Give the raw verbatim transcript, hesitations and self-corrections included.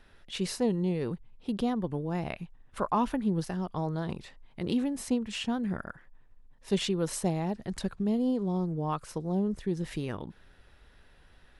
She soon knew he gambled away, for often he was out all night, and even seemed to shun her. So she was sad and took many long walks alone through the field.